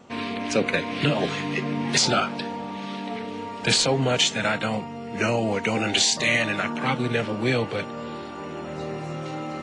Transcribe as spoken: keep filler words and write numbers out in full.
It's okay. No, it, it's not. There's so much that I don't know or don't understand, and I probably never will, but